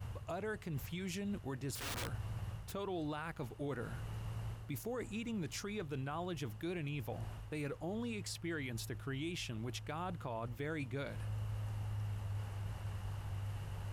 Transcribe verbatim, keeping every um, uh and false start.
utter confusion or disorder, total lack of order. Before eating the tree of the knowledge of good and evil, they had only experienced a creation which God called very good.